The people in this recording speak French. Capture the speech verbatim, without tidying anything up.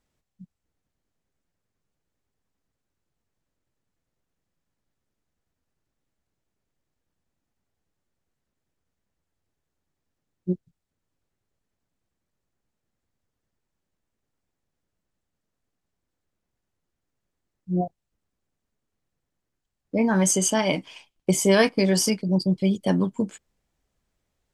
Oui, non, mais c'est ça. Et, et c'est vrai que je sais que dans ton pays, tu as beaucoup